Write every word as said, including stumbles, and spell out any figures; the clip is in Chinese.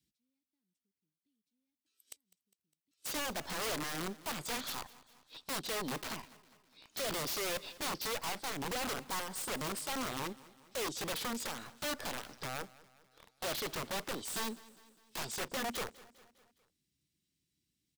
亲爱的朋友们，大家好，一天一块，这里是荔枝 F M 幺六八四零三零贝西的声下播客朗读，我是主播贝西，感谢关注。